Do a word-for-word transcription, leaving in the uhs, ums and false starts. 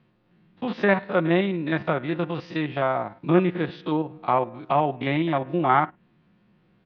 Por certo também, nessa vida, você já manifestou a alguém algum ato